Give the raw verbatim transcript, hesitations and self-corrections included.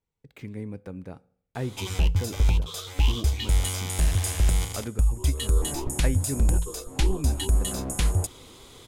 ꯆꯠꯈ꯭ꯔꯤꯉꯩ ꯃꯇꯝꯗ ꯑꯩꯒꯤ ꯁꯥꯏꯀꯜ ꯑꯗꯨꯗ ꯎ ꯑꯃ ꯇꯥꯈꯤ, ꯑꯗꯨꯒ ꯍꯧꯖꯤꯛꯅ ꯑꯩ ꯌꯨꯝꯗ ꯈꯣꯡꯅ ꯍꯟꯕ